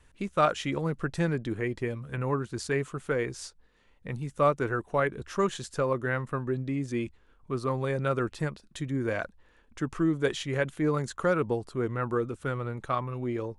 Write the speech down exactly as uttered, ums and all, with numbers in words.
He thought she only pretended to hate him in order to save her face, and he thought that her quite atrocious telegram from Brindisi was only another attempt to do that, to prove that she had feelings credible to a member of the feminine commonweal.